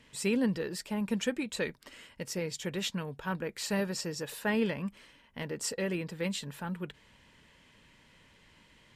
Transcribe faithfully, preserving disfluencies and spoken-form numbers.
Zealanders can contribute to. It says traditional public services are failing and its early intervention fund would